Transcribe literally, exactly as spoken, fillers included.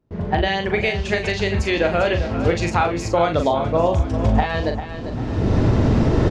And then we can transition to the hood, which is how we score on the long goals. And